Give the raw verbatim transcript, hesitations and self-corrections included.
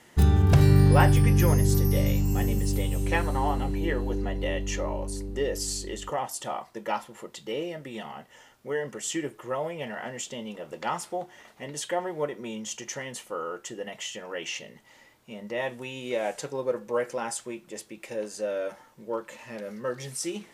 Glad you could join us today. My name is Daniel Kavanaugh, and I'm here with my dad, Charles. This is Crosstalk, the gospel for today and beyond. We're in pursuit of growing in our understanding of the gospel and discovering what it means to transfer to the next generation. And Dad, we uh, took a little bit of break last week just because uh, work had an emergency,